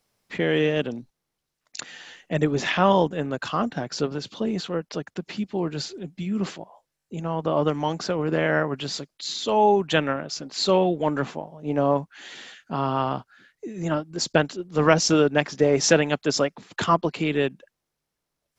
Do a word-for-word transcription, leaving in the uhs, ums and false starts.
period. And and it was held in the context of this place where it's like the people were just beautiful. You know, the other monks that were there were just like so generous and so wonderful, you know. Uh, you know, spent the rest of the next day setting up this like complicated